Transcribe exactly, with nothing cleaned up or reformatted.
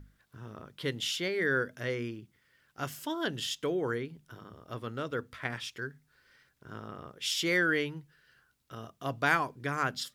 uh, can share a a fun story uh, of another pastor uh, sharing uh, about God's